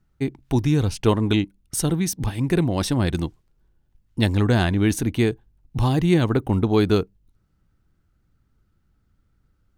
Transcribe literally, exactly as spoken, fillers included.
പുതിയ റെസ്റ്റോറന്റിൽ സർവീസ് ഭയങ്കര മോശമായിരുന്നു. ഞങ്ങളുടെ ആനിവേഴ്സറിക്ക് ഭാര്യയെ അവിടെ കൊണ്ടുപോയത്